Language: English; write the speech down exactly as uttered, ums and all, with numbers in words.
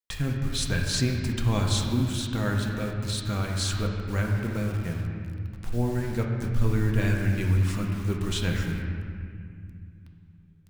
Tempest that seemed to toss loose stars about the sky swept round about him, pouring up the pillared avenue in front of the procession.